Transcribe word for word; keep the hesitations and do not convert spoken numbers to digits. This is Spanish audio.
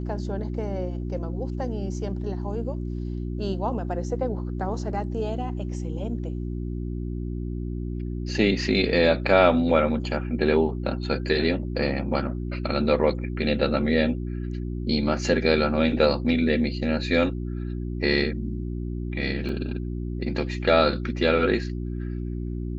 canciones que, que me gustan y siempre las oigo. Y wow, me parece que Gustavo Cerati era excelente. Sí, sí, eh, acá, bueno, mucha gente le gusta Soda Stereo. Eh, bueno, hablando de rock, Spinetta también. Y más cerca de los noventa, dos mil de mi generación, eh, el Intoxicado, el Pity Álvarez.